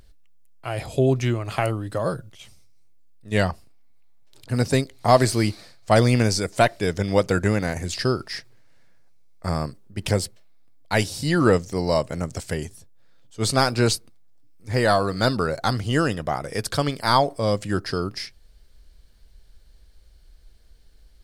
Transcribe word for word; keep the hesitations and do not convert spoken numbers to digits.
I hold you in high regards. Yeah. And I think, obviously, Philemon is effective in what they're doing at his church um, because I hear of the love and of the faith. So it's not just, hey, I remember it. I'm hearing about it. It's coming out of your church.